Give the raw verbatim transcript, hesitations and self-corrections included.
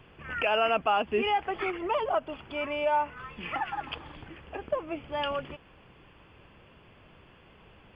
Καλά να πάσεις. Κύριε, το έχεις μέσα τους, κυρία. Δεν το πιστεύω.